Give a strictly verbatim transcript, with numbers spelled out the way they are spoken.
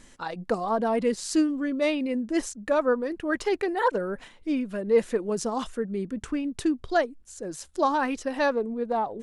I God I'd as soon remain in this government or take another, even if it was offered me between two plates, as fly to heaven without